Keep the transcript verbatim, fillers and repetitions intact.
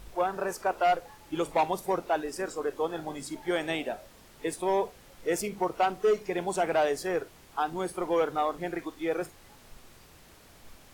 puedan rescatar y los podamos fortalecer, sobre todo en el municipio de Neira. Esto es importante y queremos agradecer a nuestro gobernador Henry Gutiérrez